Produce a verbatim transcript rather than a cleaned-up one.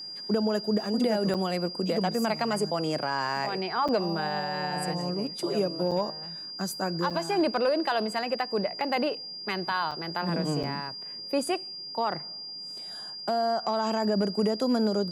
Udah mulai kudaan udah, juga Udah tuh. mulai berkuda, tapi mereka masih poni ride. Poni, oh gemes. Oh, lucu ya, Bo. Astaga. Apa sih yang diperluin kalau misalnya kita kuda? Kan tadi mental, mental hmm. harus siap. Fisik, core. Uh, olahraga berkuda tuh menurut